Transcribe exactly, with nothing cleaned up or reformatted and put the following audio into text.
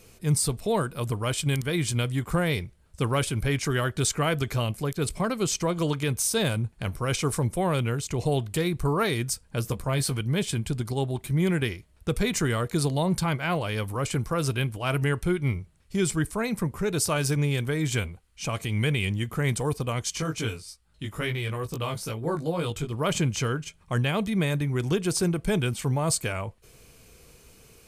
in support of the Russian invasion of Ukraine. The Russian patriarch described the conflict as part of a struggle against sin and pressure from foreigners to hold gay parades as the price of admission to the global community. The patriarch is a longtime ally of Russian President Vladimir Putin. He has refrained from criticizing the invasion, shocking many in Ukraine's Orthodox churches. Ukrainian Orthodox that were loyal to the Russian Church are now demanding religious independence from Moscow